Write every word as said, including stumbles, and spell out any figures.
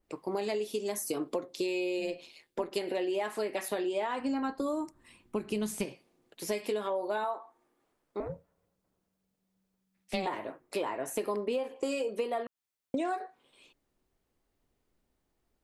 pues cómo es la legislación, porque, porque en realidad fue de casualidad que la mató, porque no sé, tú sabes que los abogados, ¿Mm? claro, claro, se convierte, ve la luz del Señor